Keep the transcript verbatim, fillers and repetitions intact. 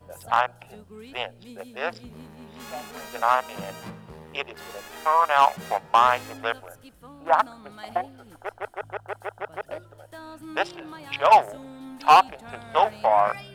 because I'm convinced that this suffering that I'm in, it is going to turn out for my deliverance. This is Job talking to Zophar